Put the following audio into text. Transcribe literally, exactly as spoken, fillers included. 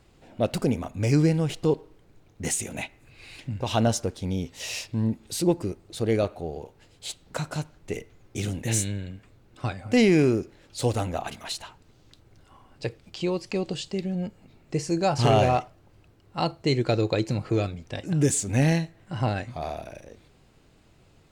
まあ、特にまあ目上の人ですよね、うん、と話すときに、うん、すごくそれがこう引っかかっているんです、うんうんはいはい、っていう相談がありました。じゃあ気をつけようとしてるんですがそれが合っているかどうかいつも不安みたいなですね。はい、はい